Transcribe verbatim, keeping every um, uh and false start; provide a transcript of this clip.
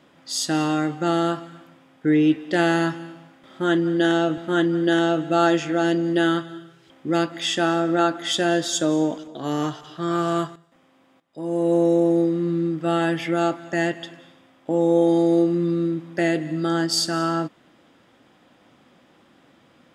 Sarva Prita Hanna Hanna Vajrana Raksha Raksha So Aha Om Vajrapet Om Pedmasa